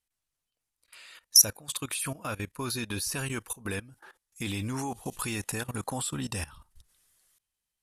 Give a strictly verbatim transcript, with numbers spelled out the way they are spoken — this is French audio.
Sa construction avait posé de sérieux problèmes et les nouveaux propriétaires le consolidèrent.